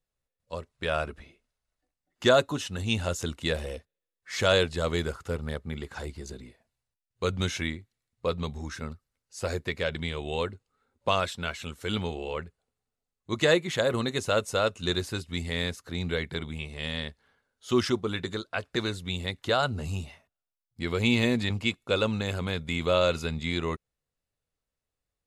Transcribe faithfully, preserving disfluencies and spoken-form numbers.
اور پیار بھی۔ کیا کچھ نہیں حاصل کیا ہے شاعر جاوید اختر نے اپنی لکھائی کے ذریعے۔ پدم شری، پدم بھوشن، ساہتیہ اکیڈمی ایوارڈ، پانچ نیشنل فلم ایوارڈ۔ وہ کیا ہے کہ شاعر ہونے کے ساتھ ساتھ لیریسسٹ بھی ہیں، اسکرین رائٹر بھی ہیں، سوشو پولیٹیکل ایکٹیوسٹ بھی ہیں، کیا نہیں ہے۔ یہ وہی ہیں جن کی قلم نے ہمیں دیوار، زنجیر اور